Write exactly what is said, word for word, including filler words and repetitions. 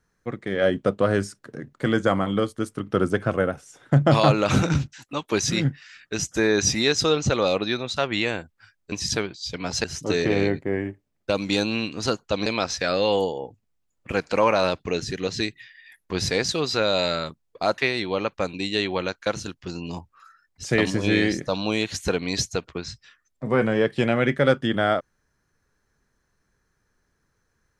porque hay tatuajes que que les llaman los destructores de carreras. Hola. No, pues sí. Este, sí, eso del Salvador yo no sabía. En sí se, se me hace Ok, este ok. también, o sea, también demasiado retrógrada, por decirlo así. Pues eso, o sea, a que igual a pandilla, igual a cárcel, pues no. Está Sí, sí, muy, sí. está muy extremista, pues. Bueno, y aquí en América Latina